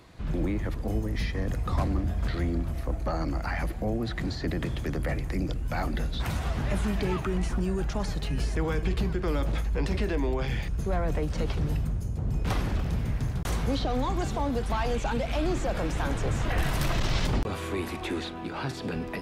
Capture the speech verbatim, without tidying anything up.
We have always shared a common dream for Burma. I have always considered it to be the very thing that bound us. Every day brings new atrocities. They were picking people up and taking them away. Where are they taking them? We shall not respond with violence under any circumstances. You are free to choose your husband and